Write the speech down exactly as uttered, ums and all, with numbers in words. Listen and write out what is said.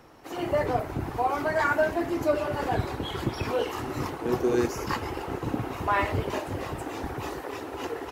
দেখো বড় টাকা আদর করছি ছোট টাকা ওই তো